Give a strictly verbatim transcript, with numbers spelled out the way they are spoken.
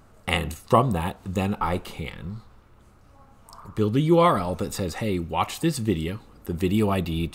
And from that, then I can build a U R L that says, hey, watch this video. The video I D